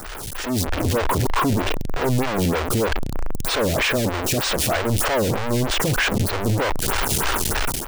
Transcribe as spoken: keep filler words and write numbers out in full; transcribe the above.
These invoke prudent or merely like it, so I shall be justified in following the instructions of the book.